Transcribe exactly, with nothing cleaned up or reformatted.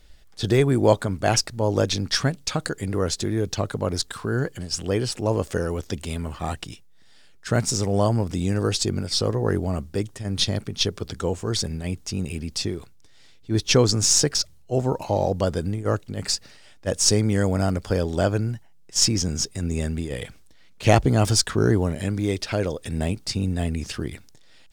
Today we welcome basketball legend Trent Tucker into our studio to talk about his career and his latest love affair with the game of hockey. Trent is an alum of the University of Minnesota, where he won a Big Ten championship with the Gophers in nineteen eighty-two. He was chosen sixth overall by the New York Knicks that same year and went on to play eleven seasons in the N B A. Capping off his career, he won an N B A title in nineteen ninety-three.